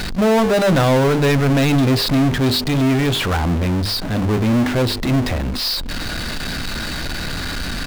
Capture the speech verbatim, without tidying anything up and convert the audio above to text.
More than an hour they remain listening to his delirious ramblings, and with interest intense.